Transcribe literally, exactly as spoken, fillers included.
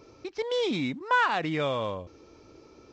It's me, Mario!